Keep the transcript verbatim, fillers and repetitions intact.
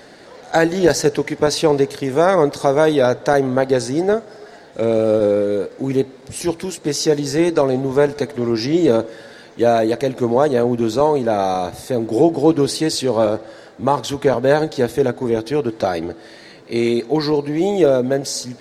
allie à cette occupation d'écrivain un travail à Time Magazine, euh, où il est surtout spécialisé dans les nouvelles technologies. Il y a, il y a quelques mois, il y a un ou deux ans, il a fait un gros gros dossier sur euh, Mark Zuckerberg qui a fait la couverture de Time. Et aujourd'hui, euh, même s'il